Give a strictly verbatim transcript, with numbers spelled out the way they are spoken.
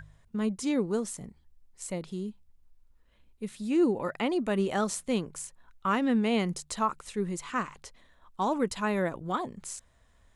"My dear Wilson," said he, "if you or anybody else thinks I'm a man to talk through his hat, I'll retire at once."